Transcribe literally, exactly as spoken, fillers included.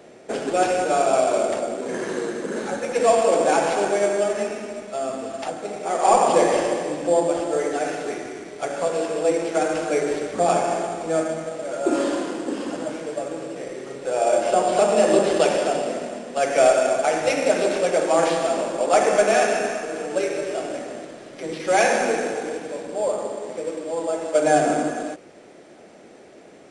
But uh, I think it's also a natural way of learning. Um, I think our objects inform us very nicely. I call this delayed translated surprise. You know, uh, I'm not sure about this case, but uh, some, something that looks like something. Like a, I think that looks like a marshmallow, or like a banana. It's related to something. You can translate it more. It can look more like a banana.